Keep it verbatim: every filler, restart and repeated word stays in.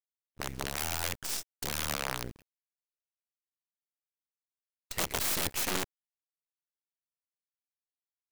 Relax downward. Take a section